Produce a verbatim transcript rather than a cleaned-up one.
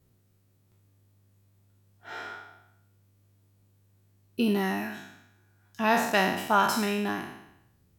You know, I've spent far too many nights